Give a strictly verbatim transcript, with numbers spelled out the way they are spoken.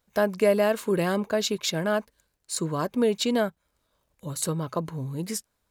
तांत गेल्यार फुडें आमकां शिक्षणांत सुवात मेळची ना असो म्हाका भंय दिसता.